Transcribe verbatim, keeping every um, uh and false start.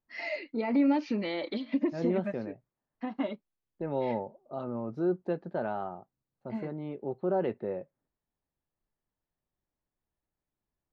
やりますね。やります、やりやります。ますよね。はい。でも、あの、ずーっとやってたら、さすがはい。に怒られて、